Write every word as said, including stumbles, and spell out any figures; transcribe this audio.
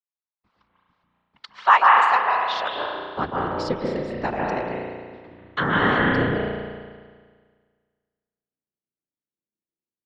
five percent commission on all the services that I did. And